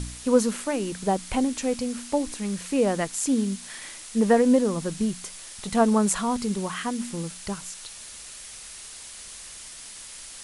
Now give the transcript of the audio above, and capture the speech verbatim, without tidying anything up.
He was afraid, with that penetrating, faltering fear that seemed, in the very middle of a beat, to turn one's heart into a handful of dust.